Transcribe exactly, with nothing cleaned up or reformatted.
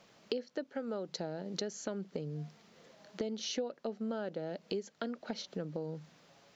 If the promoter does something, then short of murder is unquestionable.